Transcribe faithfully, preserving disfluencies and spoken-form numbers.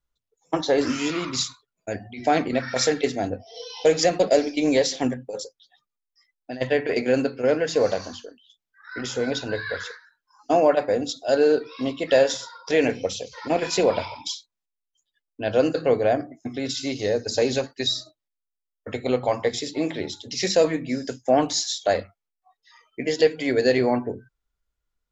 font size usually is uh, defined in a percentage manner. For example, I'll be giving yes one hundred percent. When I try to run the program, let's see what happens. It is showing us one hundred percent. Now what happens? I'll make it as three hundred percent. Now let's see what happens. When I run the program, you can please see here the size of this particular context is increased. This is how you give the font style. It is left to you whether you want to